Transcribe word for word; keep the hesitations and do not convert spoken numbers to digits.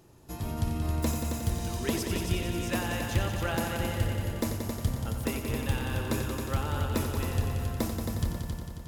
The race begins, I jump right in. I'm thinking I will probably win.